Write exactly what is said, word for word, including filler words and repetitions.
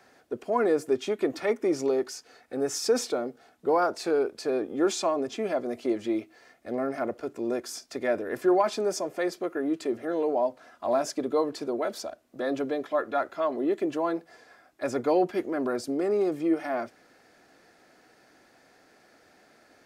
The point is that you can take these licks and this system, go out to, to your song that you have in the key of G, and learn how to put the licks together. If you're watching this on Facebook or YouTube, here in a little while, I'll ask you to go over to the website, banjo ben clark dot com, where you can join as a Gold Pick member, as many of you have.